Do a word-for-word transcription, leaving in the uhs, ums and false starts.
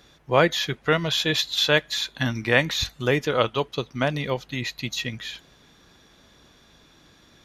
White supremacist sects and gangs later adopted many of these teachings.